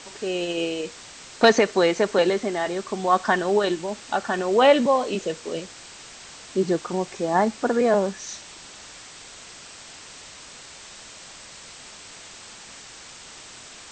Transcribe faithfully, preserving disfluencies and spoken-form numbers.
que pues se fue, se fue del escenario, como acá no vuelvo, acá no vuelvo, y se fue. Y yo como que, ay, por Dios.